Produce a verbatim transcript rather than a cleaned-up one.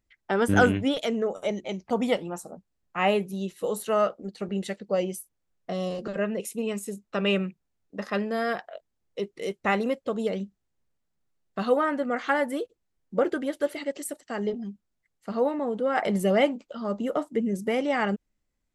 انا بس امم قصدي انه ال- الطبيعي مثلا عادي في اسره متربيين بشكل كويس، آه، جربنا اكسبيرينسز تمام، دخلنا الت- التعليم الطبيعي، فهو عند المرحله دي برضو بيفضل في حاجات لسه بتتعلمها. فهو موضوع الزواج هو بيقف بالنسبه لي على